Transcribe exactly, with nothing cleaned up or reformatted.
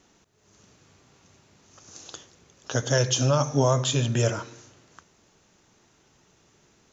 какая цена у акций сбера